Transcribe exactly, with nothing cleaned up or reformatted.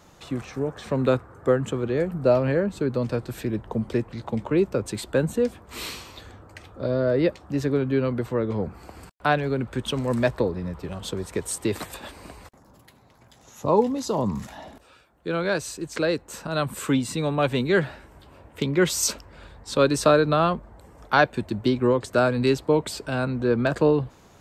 huge rocks from that bunch over there down here, so we don't have to fill it complete with concrete. That's expensive. Uh, yeah, this I'm gonna do now before I go home. And we're gonna put some more metal in it, you know, so it gets stiff. Foam is on. You know guys, it's late and I'm freezing on my finger fingers. So I decided now I put the big rocks down in this box and the metal